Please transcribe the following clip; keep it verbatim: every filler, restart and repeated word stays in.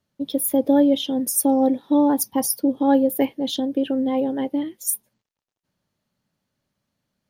اینکه صدایشان سالها از پستوهای ذهنشان بیرون نیامده است.